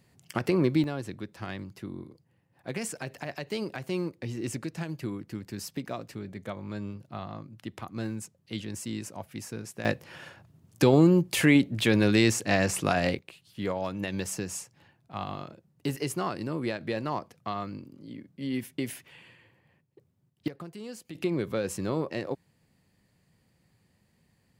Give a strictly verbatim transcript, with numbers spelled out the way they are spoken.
I think maybe now is a good time to, I guess I I, I think I think it's a good time to to to speak out to the government um, departments, agencies, officers that don't treat journalists as like your nemesis. Uh, it's it's not, you know, we are we are not. Um, you, if if you continue speaking with us, you know, and